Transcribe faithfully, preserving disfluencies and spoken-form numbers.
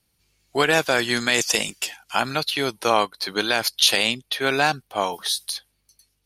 Whatever you may think, I'm not your dog to be left chained to a lamp-post.